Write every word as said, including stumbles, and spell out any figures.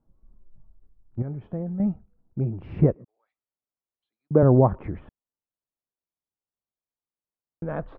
You understand me? Means shit. You better watch yourself. And that's